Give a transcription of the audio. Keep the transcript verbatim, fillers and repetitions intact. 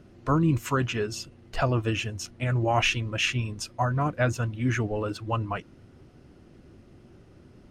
Burning fridges, televisions, and washing machines are not as unusual as one might